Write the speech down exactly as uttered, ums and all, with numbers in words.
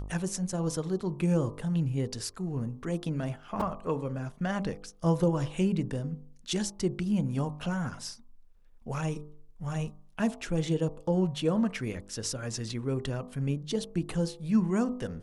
ever since I was a little girl, coming here to school and breaking my heart over mathematics, although I hated them, just to be in your class. Why, why, I've treasured up old geometry exercises you wrote out for me just because you wrote them.